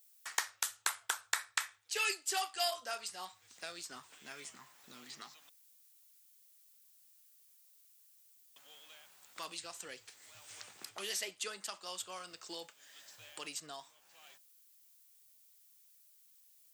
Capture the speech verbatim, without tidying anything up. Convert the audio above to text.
Joint top goal! No, he's not. No, he's not. No, he's not. No, he's not. Bobby's got three. I was going to say joint top goal scorer in the club, but he's not.